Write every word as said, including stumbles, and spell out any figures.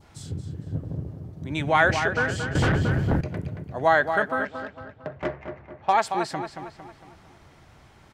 We need wire strippers, or wire crimpers, possibly some